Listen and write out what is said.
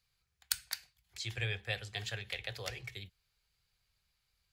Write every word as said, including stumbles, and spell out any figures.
Si preme per sganciare il caricatore, incredibile.